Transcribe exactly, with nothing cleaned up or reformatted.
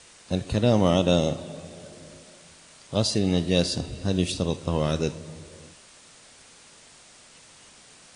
الكلام على غسل النجاسة هل يشترط له عدد؟